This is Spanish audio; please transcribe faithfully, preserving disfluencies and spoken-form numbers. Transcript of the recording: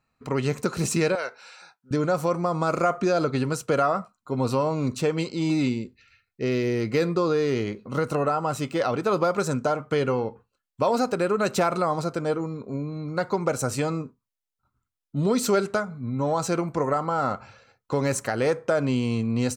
proyecto creciera de una forma más rápida de lo que yo me esperaba, como son Chemi y eh, Gendo de Retrograma, así que ahorita los voy a presentar, pero vamos a tener una charla, vamos a tener un, una conversación muy suelta, no va a ser un programa con escaleta ni, ni